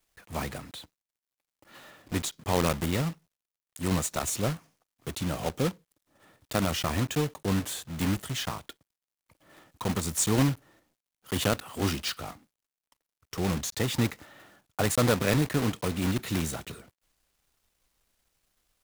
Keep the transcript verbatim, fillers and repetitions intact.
Weigand. Mit Paula Beer, Jonas Dassler, Bettina Hoppe, Taner Schahintürk und Dimitri Schad. Komposition Richard Ruzicka. Ton und Technik Alexander Brennecke und Eugenie Kleesattel.